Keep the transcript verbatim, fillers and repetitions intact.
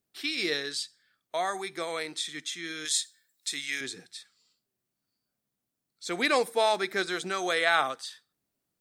key is, are we going to choose to use it? So we don't fall because there's no way out.